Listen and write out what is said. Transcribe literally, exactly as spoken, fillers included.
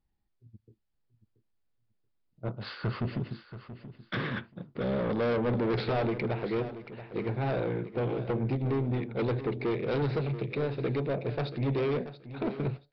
انت والله برضه بيشرح لي كده حاجات. يا جماعة طب طب دي منين دي؟ يقول لك تركيا، انا مسافر تركيا عشان اجيبها، ما ينفعش تجيب هي.